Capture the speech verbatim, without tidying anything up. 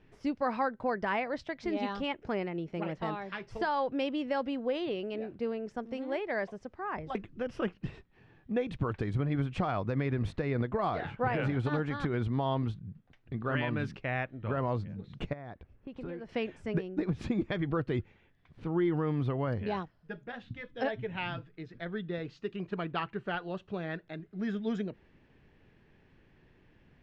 super hardcore diet restrictions, yeah. you can't plan anything right. with him. Hard. So maybe they'll be waiting and yeah. doing something mm-hmm. later as a surprise. Like that's like Nate's birthdays when he was a child. They made him stay in the garage yeah. right. because he was allergic uh-huh. to his mom's and grandma's, grandma's cat and dog. Grandma's yes. cat. He can so hear they, the faint singing. They, they would sing Happy Birthday three rooms away. Yeah. yeah. The best gift that uh, I could have is every day sticking to my Doctor Fat Loss plan and losing a